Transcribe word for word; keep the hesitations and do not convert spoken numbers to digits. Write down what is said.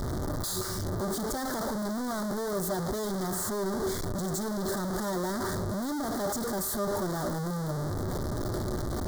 Ukitaka kununua nguo za bei nafuu jijini Kampala, nenda katika soko la Uhuru.